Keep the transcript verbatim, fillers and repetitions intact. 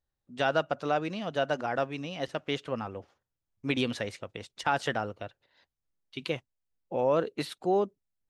ज्यादा पतला भी नहीं और ज्यादा गाढ़ा भी नहीं, ऐसा पेस्ट बना लो, मीडियम साइज का पेस्ट छाछ से डालकर। ठीक है। और इसको